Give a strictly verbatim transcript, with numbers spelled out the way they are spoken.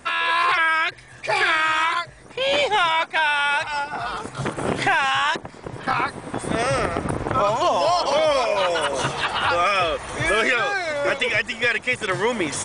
Cock! Cock! Hee-haw, cock! Cock! Cock! Oh! Oh! Wow. So, yo, I think, I think you got a case of the roomies.